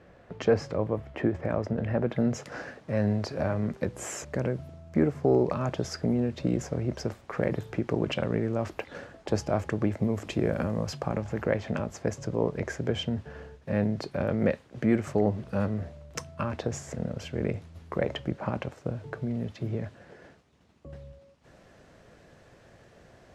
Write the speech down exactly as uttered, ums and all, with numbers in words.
just over two thousand inhabitants, and um, it's got a beautiful artist community, so heaps of creative people, which I really loved. Just after we've moved here, um, I was part of the Greytown Arts Festival exhibition and uh, met beautiful um, artists, and it was really great to be part of the community here.